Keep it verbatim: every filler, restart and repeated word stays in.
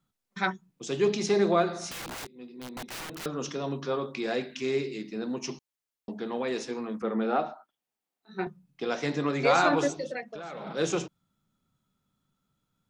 Ajá. O sea, yo quisiera igual, sí, me, me, me, nos queda muy claro que hay que eh, tener mucho, aunque no vaya a ser una enfermedad, ajá, que la gente no diga, eso ah, pues, claro, eso es